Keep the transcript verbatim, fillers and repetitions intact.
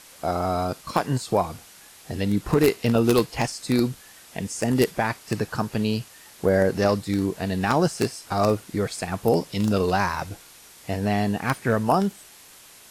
uh, cotton swab, and then you put it in a little test tube and send it back to the company where they'll do an analysis of your sample in the lab. And then after a month,